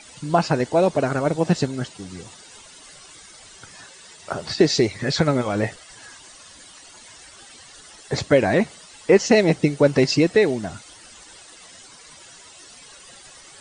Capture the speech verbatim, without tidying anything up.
más adecuado para grabar voces en un estudio. Sí, sí, eso no me vale. Espera, ¿eh? S M cincuenta y siete una.